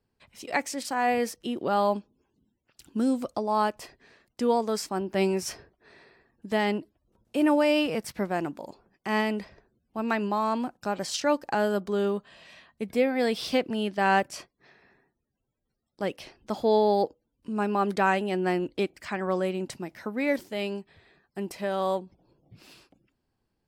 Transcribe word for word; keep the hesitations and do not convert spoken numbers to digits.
If you exercise, eat well, move a lot, do all those fun things, then in a way it's preventable. And when my mom got a stroke out of the blue, it didn't really hit me that, like, the whole my mom dying and then it kind of relating to my career thing until